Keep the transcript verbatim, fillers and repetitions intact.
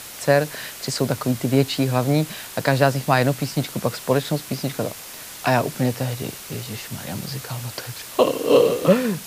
dcer, tři jsou takový ty větší, hlavní a každá z nich má jednu písničku, pak společnou písničku. A já úplně tehdy, ježišmarja, muzikál, no to je